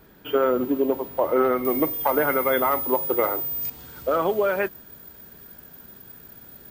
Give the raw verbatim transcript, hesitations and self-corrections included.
نزيدوا ننص عليها للرأي العام في الوقت الراهن. هو هذا